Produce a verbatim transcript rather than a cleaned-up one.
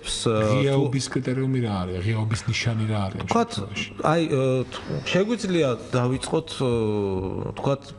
ღია ობის კრიტერიუმი რა არის? ღია ობის ნიშანი რა არის? თქვათ, აი, შეგვიძლია დავიწყოთ, თქვათ